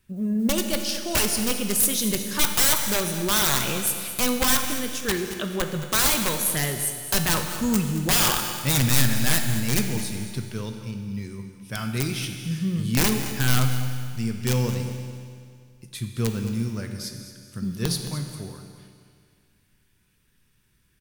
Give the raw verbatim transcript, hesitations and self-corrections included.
make a choice, make a decision to cut off those lies and walk in the truth of what the Bible says about who you are. Amen. And that enables you to build a new foundation. Mm-hmm. You have the ability to build a new legacy from this point forward.